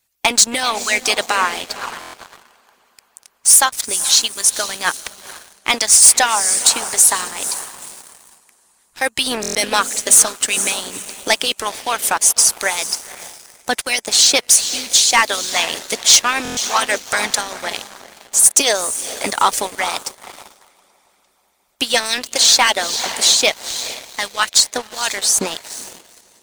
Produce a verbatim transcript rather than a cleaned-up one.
and nowhere did abide. Softly she was going up, and a star or two beside. Her beams bemocked the sultry main, like April hoarfrost spread, but where the ship's huge shadow lay, the charmed water burnt alway, still and awful red. Beyond the shadow of the ship, I watched the water snake,